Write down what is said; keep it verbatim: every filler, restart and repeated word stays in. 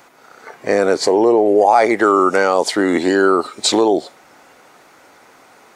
and it's a little wider now through here. It's a little